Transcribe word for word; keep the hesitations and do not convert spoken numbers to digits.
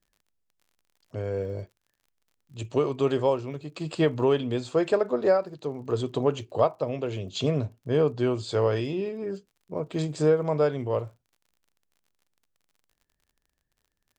É, depois o Dorival Júnior que, que quebrou ele mesmo foi aquela goleada que tomou- o Brasil tomou de quatro a um da Argentina. Meu Deus do céu, aí o que quiseram mandar ele embora.